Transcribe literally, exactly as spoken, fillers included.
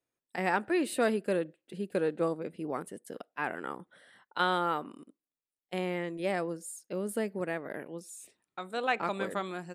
I, I'm pretty sure he could have he could have drove if he wanted to. I don't know. Um, and yeah, it was it was like whatever. It was. I feel like awkward. Coming from a